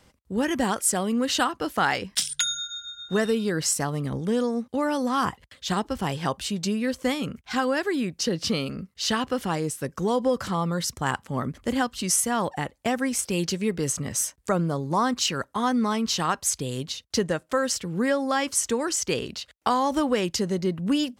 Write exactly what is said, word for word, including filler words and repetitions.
What about selling with Shopify? Whether you're selling a little or a lot, Shopify helps you do your thing, however you cha-ching. Shopify is the global commerce platform that helps you sell at every stage of your business. From the launch your online shop stage to the first real-life store stage, all the way to the did we